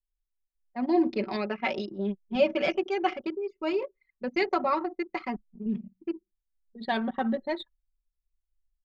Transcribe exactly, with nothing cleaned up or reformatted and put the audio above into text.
ده ممكن، اه ده حقيقي، يعني هي في الاخر كده ضحكتني شويه، بس هي طبعها ست حزين. مش عارفة، ما حبيتهاش.